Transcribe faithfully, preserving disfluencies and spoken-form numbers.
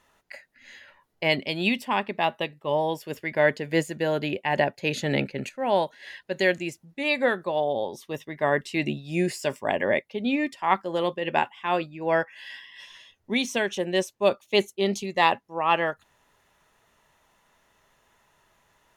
And and you talk about the goals with regard to visibility, adaptation, and control, but there are these bigger goals with regard to the use of rhetoric. Can you talk a little bit about how your research in this book fits into that broader?